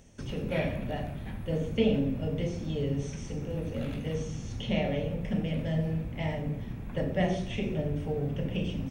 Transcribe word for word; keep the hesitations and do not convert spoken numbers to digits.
To them that the theme of this year's symposium is caring, commitment, and the best treatment for the patients.